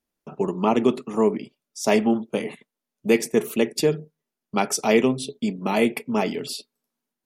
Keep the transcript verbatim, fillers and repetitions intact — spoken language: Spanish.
por Margot Robbie, Simon Pegg, Dexter Fletcher, Max Irons y Mike Myers.